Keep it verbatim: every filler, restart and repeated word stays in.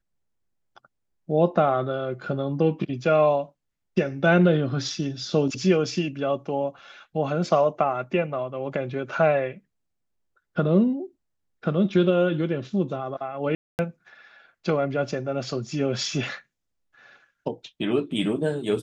我打的可能都比较简单的游戏，手机游戏比较多，我很少打电脑的，我感觉太，可能可能觉得有点复杂吧，我就玩比较简单的手机游戏。哦，比如比如呢，有